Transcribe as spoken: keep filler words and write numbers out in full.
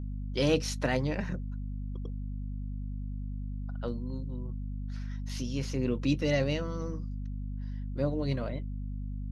Extraño. Uh, sí, ese grupito era medio, medio como que no, ¿eh?